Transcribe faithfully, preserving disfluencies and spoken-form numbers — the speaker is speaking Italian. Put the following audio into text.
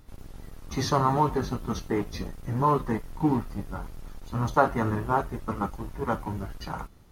Ci sono molte sottospecie e molte cultivar sono stati allevati per la cultura commerciale.